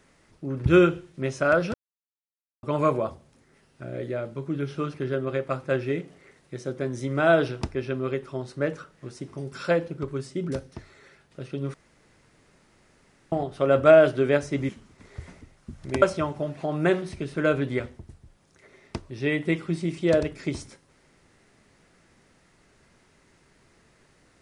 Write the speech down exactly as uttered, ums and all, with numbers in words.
ou deux messages. Donc on va voir. Euh, il y a beaucoup de choses que j'aimerais partager. Il y a certaines images que j'aimerais transmettre, aussi concrètes que possible, parce que nous faisons sur la base de versets bibliques. Mais pas si on comprend même ce que cela veut dire. J'ai été crucifié avec Christ.